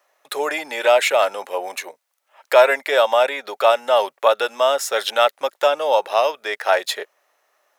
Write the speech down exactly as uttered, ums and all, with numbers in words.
થોડી નિરાશા અનુભવું છું, કારણ કે અમારી દુકાનના ઉત્પાદનમાં સર્જનાત્મકતાનો અભાવ દેખાય છે.